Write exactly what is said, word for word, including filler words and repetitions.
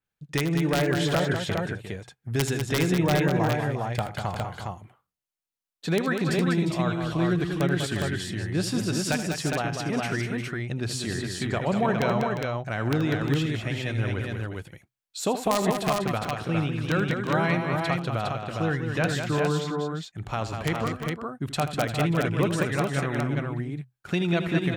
Daily Writer Starter, Starter Kit. Visit daily writer life dot com. Today we're continuing our Clear the Clutter series. This is the second to last entry in this series. We've got one more to go, and I really appreciate you hanging in there with me. So far we've talked about cleaning dirt and grime, we've talked about clearing desk drawers and piles of paper, we've talked about getting rid of books that you're not going to read, cleaning up your